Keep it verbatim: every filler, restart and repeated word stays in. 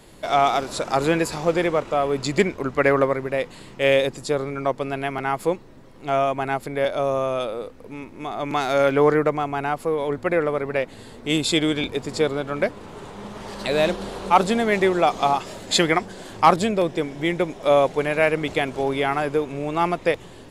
അർജുൻ്റെ സഹോദരി ഭർത്താവ് ജിതിൻ ഉൾപ്പെടെയുള്ളവർ ഇവിടെ എത്തിച്ചേർന്നിട്ടുണ്ട്. ഒപ്പം തന്നെ മനാഫും മനാഫിൻ്റെ ലോറിയുടെ മനാഫ് ഉൾപ്പെടെയുള്ളവർ ഇവിടെ ഈ ശിരൂരിൽ എത്തിച്ചേർന്നിട്ടുണ്ട്. ഏതായാലും അർജുന് വേണ്ടിയുള്ള ക്ഷമിക്കണം അർജുൻ ദൗത്യം വീണ്ടും പുനരാരംഭിക്കാൻ പോവുകയാണ്. ഇത് മൂന്നാമത്തെ